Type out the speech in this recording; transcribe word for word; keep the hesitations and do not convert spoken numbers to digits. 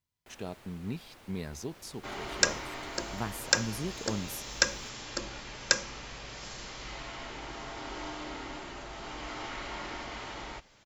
Staaten nicht mehr so zuckrig läuft. Was amüsiert uns?